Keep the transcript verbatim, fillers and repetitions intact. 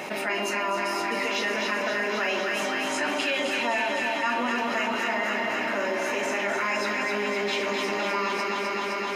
a friend's house because she doesn't have her lights. Some kids have not wanted to play with her because they said her eyes were green and she looks like a mom.